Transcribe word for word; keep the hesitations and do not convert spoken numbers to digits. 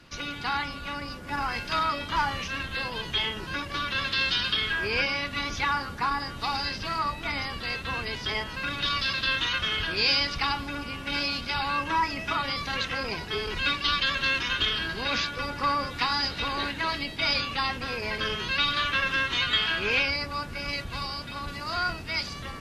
czytaj jojka, to każdy tuken. Jeby sialkal pozdołę wypolcet. Jest kamudi mejdoła i fole to szpety. Musztu kolkal koniony pejga mieli. Jewo ty